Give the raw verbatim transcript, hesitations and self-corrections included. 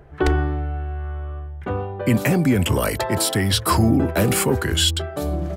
In ambient light, it stays cool and focused.